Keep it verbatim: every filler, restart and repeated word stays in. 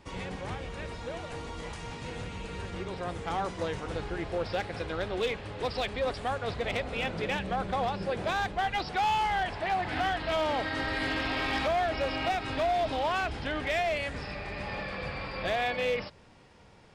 And Bryant next building. Eagles are on the power play for another thirty-four seconds, and they're in the lead. Looks like Felix Martineau's going to hit in the empty net. Marco hustling back. Martineau scores! Felix Martineau scores his fifth goal in the last two games. And he